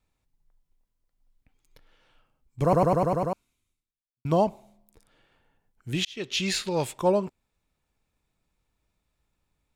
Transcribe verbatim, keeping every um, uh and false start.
Bro, bro, bro, bro. No, vyššie číslo v kolónke